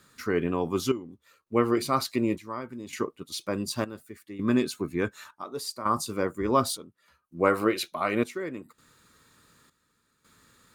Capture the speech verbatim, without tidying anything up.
training over Zoom, whether it's asking your driving instructor to spend ten or fifteen minutes with you at the start of every lesson, whether it's buying a training